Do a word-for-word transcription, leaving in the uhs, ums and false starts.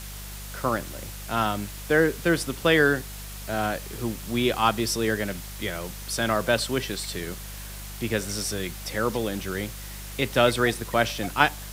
currently. Um, there, there's the player uh, who we obviously are going to, you know, send our best wishes to, because this is a terrible injury. It does raise the question. I